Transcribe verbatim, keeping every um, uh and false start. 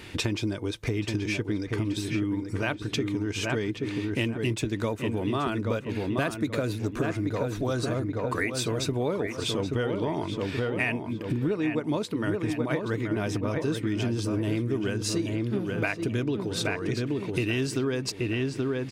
attention that was paid attention to the shipping that, that comes through that, that particular strait particular and strait into the Gulf of Oman, but Oman, that's because but the Persian Gulf was a great source of oil for so very long. So very and long. really and what most Americans really might recognize about this region is the name the Red Sea. Back to biblical stories. It is the Red Sea. It is the Red Sea.